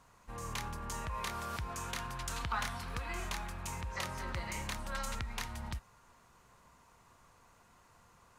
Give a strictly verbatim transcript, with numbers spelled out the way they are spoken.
fatturi senza aderenza.